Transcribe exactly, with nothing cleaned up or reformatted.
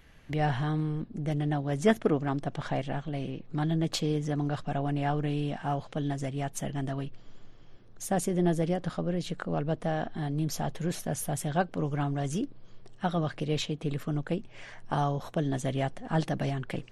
بیا هم د نن وضعیت پروګرام ته په خیر راغلی. مننه چې زمونږ خبرونه اوري او خپل نظریات څرګندوي. ساسي د نظریات خبره چې کو البته نیم ساعت وروسته ساسي غږ پروګرام راځي، هغه وخت کې شي ټلیفون وکي او خپل نظریات الته بیان کړي.